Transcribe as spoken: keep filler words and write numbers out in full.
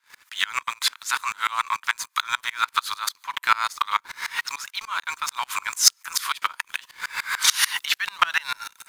und Sachen hören und wenn es, wie gesagt, was du sagst, ein Podcast oder es muss immer irgendwas laufen, ganz, ganz furchtbar eigentlich. Ich bin bei den